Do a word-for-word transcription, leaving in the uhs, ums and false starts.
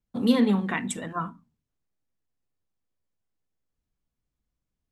面那种感觉呢？